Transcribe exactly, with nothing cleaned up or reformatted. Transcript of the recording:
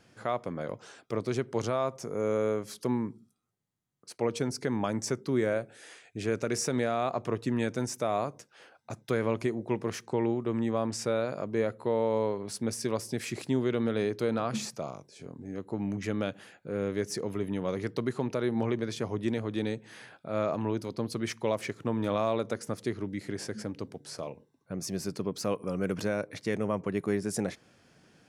chápeme, jo. Protože pořád v tom společenském mindsetu je, že tady jsem já a proti mně je ten stát a to je velký úkol pro školu, domnívám se, aby jako jsme si vlastně všichni uvědomili, to je náš stát, že my jako můžeme věci ovlivňovat. Takže to bychom tady mohli mít ještě hodiny, hodiny a mluvit o tom, co by škola všechno měla, ale tak snad v těch hrubých rysech jsem to popsal. Já myslím, že jste to popsal velmi dobře. Ještě jednou vám poděkuji, že jste si našli